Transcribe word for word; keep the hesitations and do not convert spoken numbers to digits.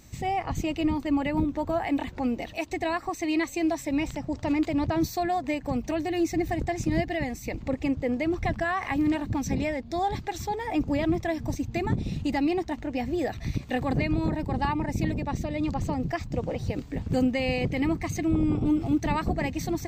hacía que nos demoremos un poco en responder. Este trabajo se viene haciendo hace meses, justamente no tan solo de control de los incendios forestales, sino de prevención, porque entendemos que acá hay una responsabilidad de todas las personas en cuidar nuestros ecosistemas y también nuestras propias vidas. Recordemos, recordábamos recién lo que pasó el año pasado en Castro, por ejemplo, donde tenemos que hacer un, un, un trabajo para que eso no se